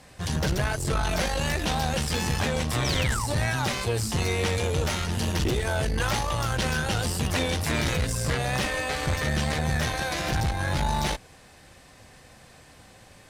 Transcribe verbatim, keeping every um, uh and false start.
And that's why it really hurts, cause you do it to yourself, just you. You're no one else, you do it to yourself.